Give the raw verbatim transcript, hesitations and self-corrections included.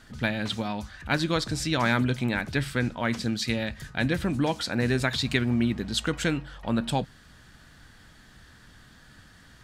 player as well. As you guys can see, I am looking at different items here and different blocks, and it is actually giving me the description on the top.